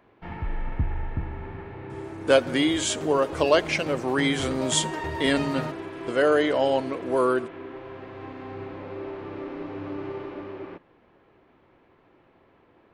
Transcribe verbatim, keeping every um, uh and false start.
That these were a collection of reasons in the very own word.